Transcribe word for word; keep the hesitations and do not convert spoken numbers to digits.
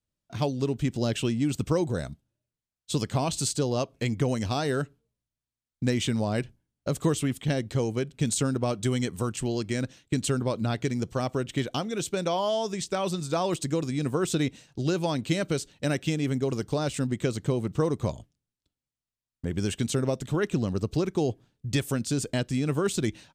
how little people actually use the program. So the cost is still up and going higher nationwide. Of course, we've had COVID, concerned about doing it virtual again, concerned about not getting the proper education. I'm going to spend all these thousands of dollars to go to the university, live on campus, and I can't even go to the classroom because of COVID protocol. Maybe there's concern about the curriculum or the political differences at the university.